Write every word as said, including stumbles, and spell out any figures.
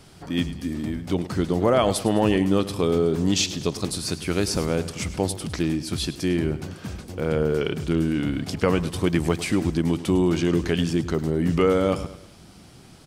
Et, et, donc, donc voilà, en ce moment il y a une autre euh, niche qui est en train de se saturer, ça va être je pense toutes les sociétés euh, euh, de, qui permettent de trouver des voitures ou des motos géolocalisées comme Uber,